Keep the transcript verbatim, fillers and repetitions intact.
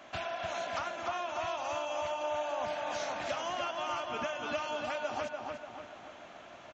الله يا عبد الله